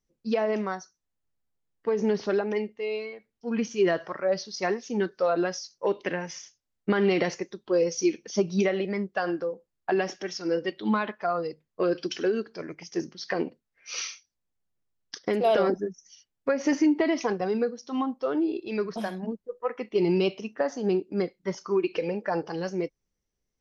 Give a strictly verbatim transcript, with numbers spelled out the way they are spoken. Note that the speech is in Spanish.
Y además, pues no es solamente publicidad por redes sociales, sino todas las otras maneras que tú puedes ir, seguir alimentando a las personas de tu marca o de, o de tu producto, lo que estés buscando. Claro. Entonces, pues es interesante, a mí me gusta un montón y, y me gusta mucho porque tiene métricas y me, me descubrí que me encantan las métricas.